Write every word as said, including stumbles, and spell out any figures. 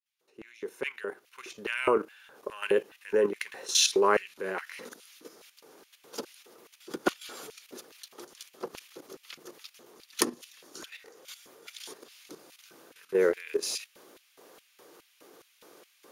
to use your finger, push down on it, and then you can slide it back. There it is.